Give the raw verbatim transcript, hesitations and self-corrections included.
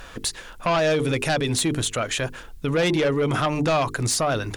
High over the cabin superstructure, the radio room hung dark and silent.